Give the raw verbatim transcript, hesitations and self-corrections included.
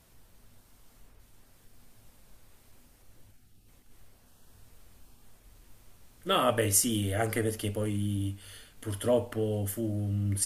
No, vabbè, sì, anche perché poi purtroppo fu un